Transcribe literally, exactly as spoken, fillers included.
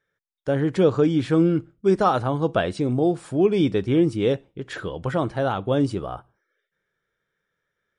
但是这和一生为大唐和百姓谋福利的狄仁杰也扯不上太大关系吧。